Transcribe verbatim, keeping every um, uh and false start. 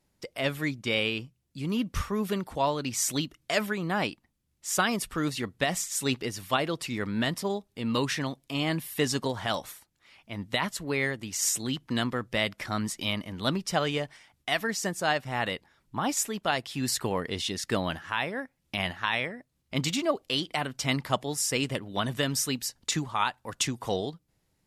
every day, you need proven quality sleep every night. Science proves your best sleep is vital to your mental, emotional, and physical health. And that's where the Sleep Number bed comes in. And let me tell you, ever since I've had it, my sleep I Q score is just going higher and higher. And did you know eight out of ten couples say that one of them sleeps too hot or too cold?